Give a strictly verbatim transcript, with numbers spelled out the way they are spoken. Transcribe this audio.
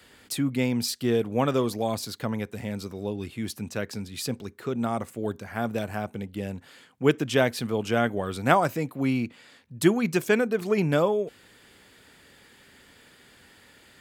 Two-game skid, one of those losses coming at the hands of the lowly Houston Texans. You simply could not afford to have that happen again with the Jacksonville Jaguars. And now I think we, do we definitively know?